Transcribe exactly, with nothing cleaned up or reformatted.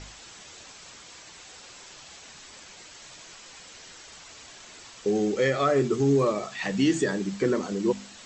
و إيه آي اللي هو حديث يعني بيتكلم عن الوقت